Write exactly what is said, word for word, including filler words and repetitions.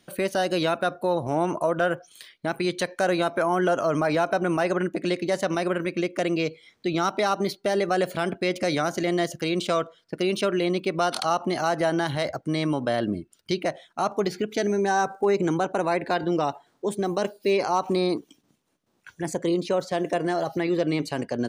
Face आएगा। यहाँ पे आपको होम ऑर्डर, यहाँ पे ये चक्कर, यहाँ पे ऑनलाइन और यहाँ पे आपने माइक बटन पे क्लिक किया। जैसे आप माइक बटन पे क्लिक करेंगे तो यहाँ पे आपने इस पहले वाले फ्रंट पेज का यहाँ से लेना है स्क्रीनशॉट। स्क्रीनशॉट लेने के बाद आपने आ जाना है अपने मोबाइल में, ठीक है। आपको डिस्क्रिप्शन में मैं आपको एक नंबर प्रोवाइड कर दूँगा, उस नंबर पर आपने अपना स्क्रीनशॉट सेंड करना है और अपना यूज़र नेम सेंड करना है।